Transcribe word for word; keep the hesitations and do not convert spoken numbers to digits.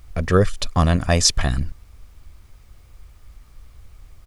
Adrift on an ice pan.